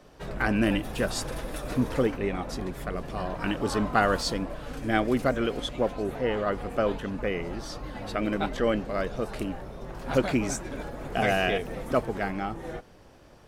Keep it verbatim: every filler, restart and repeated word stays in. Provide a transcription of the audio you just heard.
And then it just completely and utterly fell apart, and it was embarrassing. Now, we've had a little squabble here over Belgian beers, so I'm going to be joined by Hookie, Hookie's uh, doppelganger.